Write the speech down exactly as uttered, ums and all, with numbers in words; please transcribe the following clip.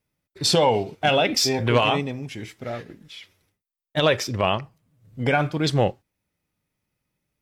jsou Alex ty dva. Jako nemůžeš právě. Alex dva, Gran Turismo